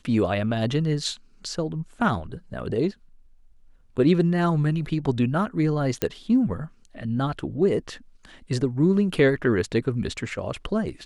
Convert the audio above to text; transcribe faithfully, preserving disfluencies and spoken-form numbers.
view, I imagine, is seldom found nowadays. But even now, many people do not realize that humor, and not wit, is the ruling characteristic of Mister Shaw's plays.